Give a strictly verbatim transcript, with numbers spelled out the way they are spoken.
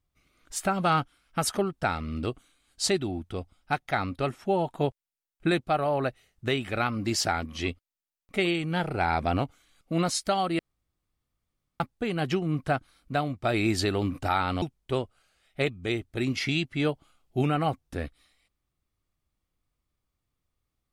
Stava ascoltando, seduto accanto al fuoco, le parole dei grandi saggi che narravano una storia appena giunta da un paese lontano. Tutto ebbe principio una notte